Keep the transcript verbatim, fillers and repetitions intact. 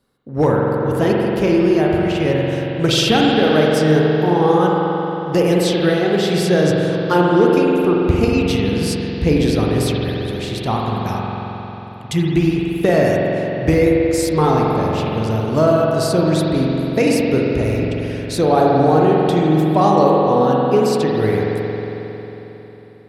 Work. Well, thank you, Kaylee. I appreciate it. Mashunda writes in on the Instagram, and she says, I'm looking for pages, pages on Instagram is what she's talking about, to be fed. Big smiling face. She goes, I love the So to Speak Facebook page, so I wanted to follow on Instagram.